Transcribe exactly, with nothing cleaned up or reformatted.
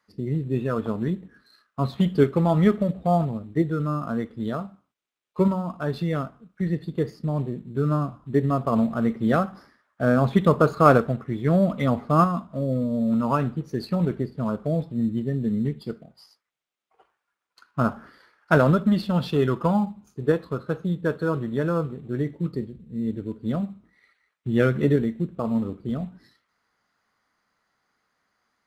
qui existe déjà aujourd'hui. Ensuite, comment mieux comprendre dès demain avec l'I A, comment agir plus efficacement dès demain, dès demain pardon, avec l'I A. Euh, ensuite, on passera à la conclusion et enfin, on aura une petite session de questions-réponses d'une dizaine de minutes, je pense. Voilà. Alors, notre mission chez Eloquent, c'est d'être facilitateur du dialogue, de l'écoute et, et de vos clients, du dialogue et de l'écoute, pardon, de vos clients.